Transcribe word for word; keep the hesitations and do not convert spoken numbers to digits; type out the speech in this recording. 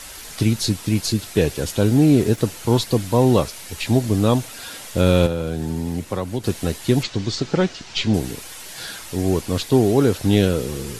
тридцать — тридцать пять. Остальные это просто балласт. Почему бы нам э, не поработать над тем, чтобы сократить? Почему нет? Вот. На что Олев мне